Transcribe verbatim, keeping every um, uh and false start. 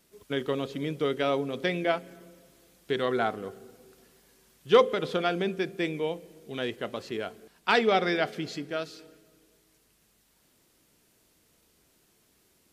con el conocimiento que cada uno tenga, pero hablarlo. Yo personalmente tengo una discapacidad. Hay barreras físicas